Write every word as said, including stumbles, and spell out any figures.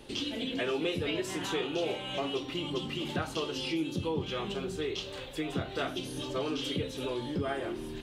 and it'll make them listen to it more on repeat, repeat. That's how the streams go, do you know what I'm trying to say? Things like that. So I want them to get to know who I am.